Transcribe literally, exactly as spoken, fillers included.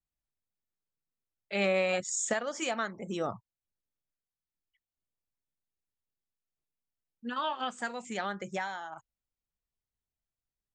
Eh, cerdos y diamantes, digo. No, cerdos y diamantes, ya.